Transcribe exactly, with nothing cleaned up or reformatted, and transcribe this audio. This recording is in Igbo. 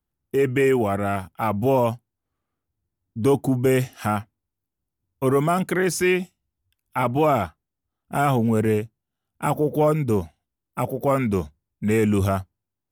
ebe wara abụọ dokube ha. Oroma nkịrịsị abụọ ahụ nwere akwụkwọ ndụ akwụkwọ ndụ n'elu ha.